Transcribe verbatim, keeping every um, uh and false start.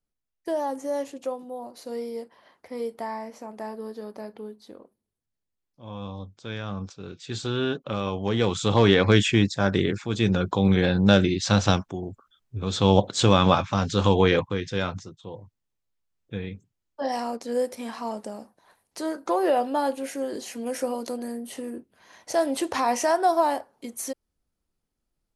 对啊，现在是周末，所以可以待，想待多久待多久。哦，这样子，其实呃，我有时候也会去家里附近的公园那里散散步，有时候吃完晚饭之后，我也会这样子做。对。对啊，我觉得挺好的。就是公园嘛，就是什么时候都能去。像你去爬山的话，一次。